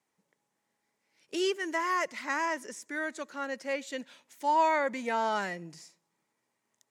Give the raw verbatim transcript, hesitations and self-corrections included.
Even that has a spiritual connotation far beyond